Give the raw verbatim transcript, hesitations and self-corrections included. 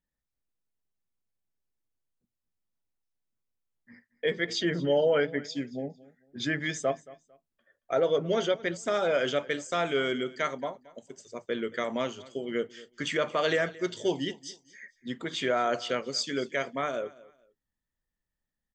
Effectivement, effectivement, j'ai vu ça. Alors, euh, moi, j'appelle ça, euh, j'appelle ça le, le karma. En fait, ça s'appelle le karma. Je trouve que, que tu as parlé un peu trop vite. Du coup, tu as, tu as reçu le karma. euh,